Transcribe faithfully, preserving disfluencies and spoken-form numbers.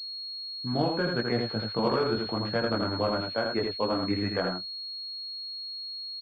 Moltes d'aquestes torres es conserven en bon estat i es poden visitar.